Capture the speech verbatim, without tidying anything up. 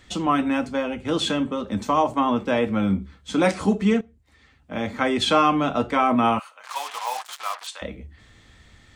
Mastermind netwerk, heel simpel, in twaalf maanden tijd met een select groepje uh, ga je samen elkaar naar grote hoogtes laten stijgen.